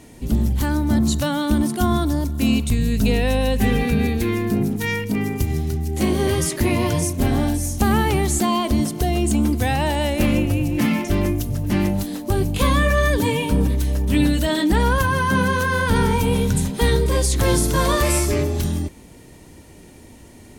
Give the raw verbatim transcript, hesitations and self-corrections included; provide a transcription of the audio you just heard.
How much fun it's gonna be together this Christmas. Fireside is blazing bright. We're caroling through the night, and this Christmas